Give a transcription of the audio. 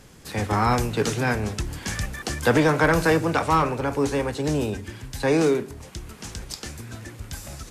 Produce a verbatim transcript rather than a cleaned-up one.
Saya faham, Cik Roslan. Tapi kadang-kadang saya pun tak faham kenapa saya macam ini. Saya...